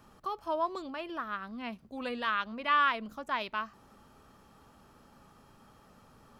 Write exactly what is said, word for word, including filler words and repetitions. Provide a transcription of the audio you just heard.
ก็เพราะว่ามึงไม่ล้างไงกูเลยล้างไม่ได้มึงเข้าใจปะ